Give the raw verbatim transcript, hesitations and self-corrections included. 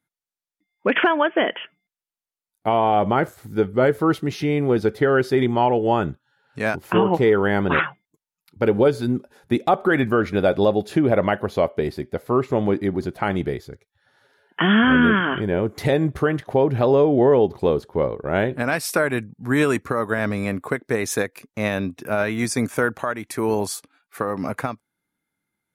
Which one was it? Uh, my the my first machine was a T R S eighty Model One. Yeah, four K oh, RAM in wow. it. But it wasn't the upgraded version of that. Level two had a Microsoft Basic. The first one was it was a tiny Basic. Ah, it, you know, ten print quote hello world close quote, right? And I started really programming in Quick Basic and uh, using third party tools from a company